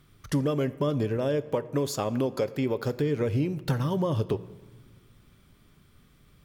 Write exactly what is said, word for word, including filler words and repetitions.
ટુર્નામેન્ટમાં નિર્ણાયક પટનો સામનો કરતી વખતે રહીમ તણાવમાં હતો.